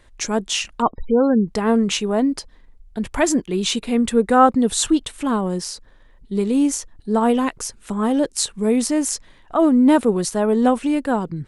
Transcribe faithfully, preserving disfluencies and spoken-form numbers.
Trudge up hill and down she went, and presently she came to a garden of sweet flowers, lilies, lilacs, violets, roses. Oh, never was there a lovelier garden.